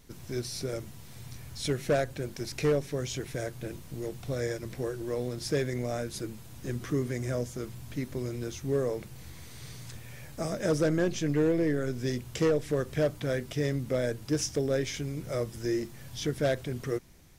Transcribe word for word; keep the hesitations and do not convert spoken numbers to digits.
this uh, surfactant, this K L four surfactant, will play an important role in saving lives and improving health of people in this world. Uh, as I mentioned earlier, the K L four peptide came by a distillation of the surfactant protein